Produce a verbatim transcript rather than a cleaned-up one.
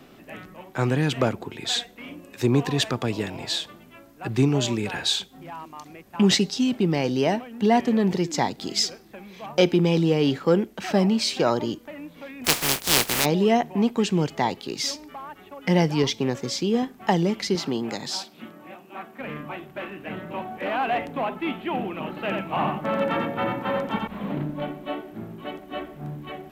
Ανδρέας Μπάρκουλης, Δημήτρης Παπαγιάννης, Ντίνος Λύρας. Μουσική επιμέλεια Πλάτων Ανδριτσάκης. Επιμέλεια ήχων Φανή Σιώρη. Τεχνική επιμέλεια Νίκος Μορτάκης. Ραδιοσκηνοθεσία Αλέξης Μίγκας.